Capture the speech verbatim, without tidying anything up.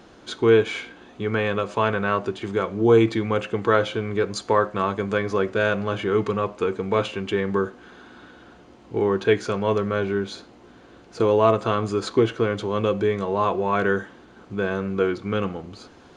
squish, you may end up finding out that you've got way too much compression, getting spark knock and things like that, unless you open up the combustion chamber or take some other measures. So a lot of times the squish clearance will end up being a lot wider than those minimums.